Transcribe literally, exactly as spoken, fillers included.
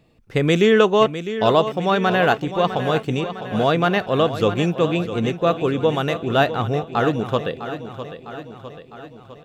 ফেমিলিৰ লগত অলপ সময় মানে ৰাতিপুৱা সময়খিনিত মই মানে অলপ জগিং টগিং এনেকুৱা কৰিব মানে ওলাই আহোঁ আৰু মুঠতে